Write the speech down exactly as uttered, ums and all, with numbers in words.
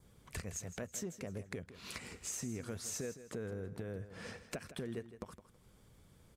très sympathique avec ses recettes de tartelettes portugaises